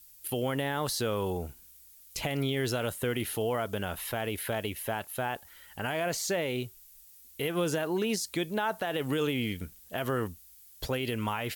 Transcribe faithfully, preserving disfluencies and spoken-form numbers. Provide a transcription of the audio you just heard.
thirty-four now, so ten years out of thirty-four, I've been a fatty, fatty, fat, fat. And I gotta say, it was at least good. Not that it really ever played in my